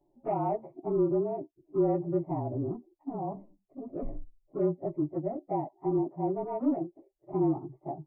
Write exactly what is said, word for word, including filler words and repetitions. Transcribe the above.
bag. I'm eating it here to the towel. Oh, thank you. Here's a piece of it that I might try when I'm eating. It's kind of long, so